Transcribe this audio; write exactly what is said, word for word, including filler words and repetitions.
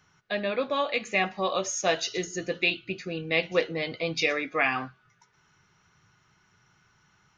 A notable example of such is the debate between Meg Whitman and Jerry Brown.